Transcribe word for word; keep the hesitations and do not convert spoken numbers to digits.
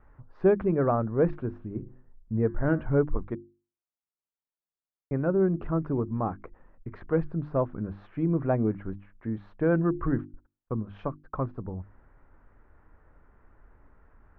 circling around restlessly in the apparent hope of getting another encounter with Mike, expressed himself in a stream of language which drew stern reproof from the shocked constable.